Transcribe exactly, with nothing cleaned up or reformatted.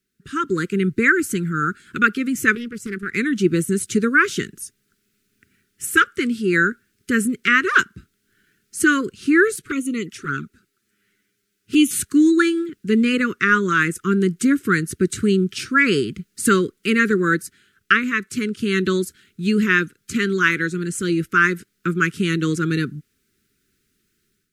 public and embarrassing her about giving seventy percent of her energy business to the Russians. Something here doesn't add up. So here's President Trump. He's schooling the NATO allies on the difference between trade. So in other words, I have ten candles, you have ten lighters. I'm going to sell you five of my candles. I'm going to